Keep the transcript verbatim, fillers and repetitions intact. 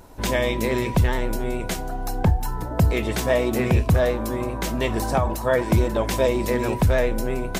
Change, it changed me. It just paid me, it paid me. Niggas talking crazy, it don't phase me, it don't fade me.